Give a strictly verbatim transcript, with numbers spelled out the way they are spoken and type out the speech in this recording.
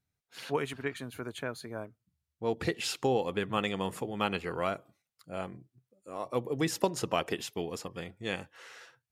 What is your predictions for the Chelsea game? Well, Pitch Sport have been running them on Football Manager, right? Um, are we sponsored by Pitch Sport or something? Yeah.